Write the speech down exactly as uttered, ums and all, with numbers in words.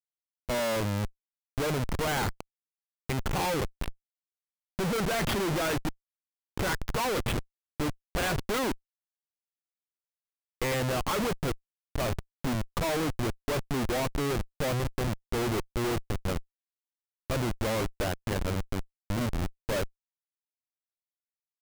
um, running track in college. Because there's actually guys who track scholarship who pass through. And uh, I went to, uh, to college with Wesley Walker and saw him in the third or fourth and the hundred yards back then. I mean, but